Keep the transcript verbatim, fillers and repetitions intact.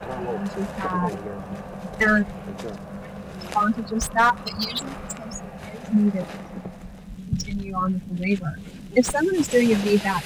that they're respond to just that, but usually the substance is needed to continue on with the labor. If someone is doing a V BAC